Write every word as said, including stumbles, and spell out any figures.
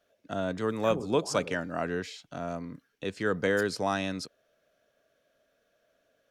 Uh, Jordan Love looks wild. like Aaron Rodgers. Um, if you're a Bears, Lions,